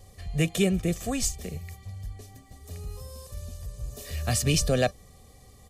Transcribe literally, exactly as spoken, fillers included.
de quien te fuiste. ¿Has visto la